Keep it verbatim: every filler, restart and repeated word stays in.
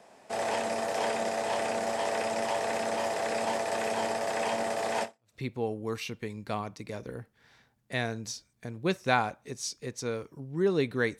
People worshiping God together. And and with that, it's it's a really great